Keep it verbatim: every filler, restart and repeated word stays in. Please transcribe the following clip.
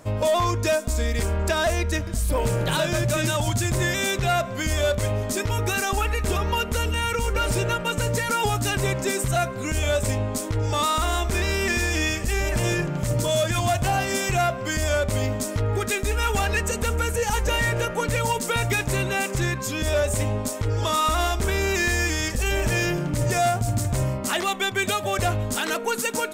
Hold them city tight, so tight. Kana uchindiga baby, chimogara wani tomota neruda sinabasa chera wakanditisa crazy. Mami, moyo wadaira baby, kutindime wani chatapezi acha yeka kuti upeke teneti tracy. Mami, yeah, aiwa baby no kuda, anakuzi kuti